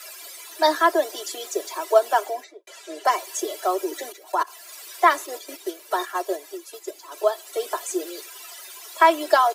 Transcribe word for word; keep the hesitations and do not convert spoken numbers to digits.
曼哈顿地区检察官办公室腐败且高度政治化，大肆批评曼哈顿地区检察官非法泄密。他预告